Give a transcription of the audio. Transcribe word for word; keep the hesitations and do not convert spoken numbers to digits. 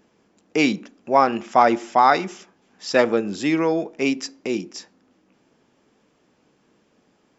eight one five five seven zero eight eight